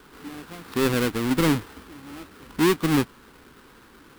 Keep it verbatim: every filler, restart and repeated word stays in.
Sì, farete un drone. Piccolo.